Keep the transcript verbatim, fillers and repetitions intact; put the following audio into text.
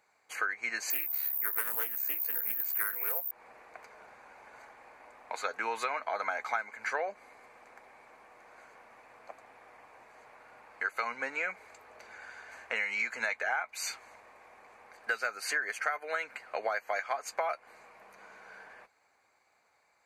for your heated seats, your ventilated seats, and your heated steering wheel. Also got dual zone, automatic climate control. Your phone menu, and your Uconnect apps. It does have the Sirius Travel Link, a Wi-Fi hotspot.